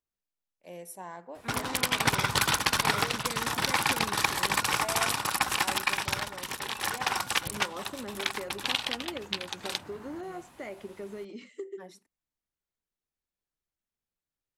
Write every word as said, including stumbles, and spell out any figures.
essa água e a gente Ah, é, o inverno fica quente, né? é, aí demora mais pra esfriar, né? Nossa, mas você é do café mesmo, né? Você sabe todas É, as técnicas aí. mas